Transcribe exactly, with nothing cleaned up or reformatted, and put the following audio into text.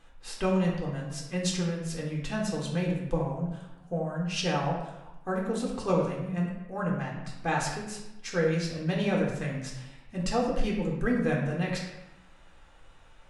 Stone implements, instruments, and utensils made of bone, horn, shell, articles of clothing and ornament, baskets, trays, and many other things, and tell the people to bring them the next